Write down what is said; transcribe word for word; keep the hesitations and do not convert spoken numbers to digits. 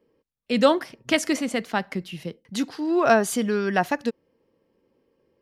Et donc, qu'est-ce que c'est cette fac que tu fais? Du coup, heu, c'est le la fac de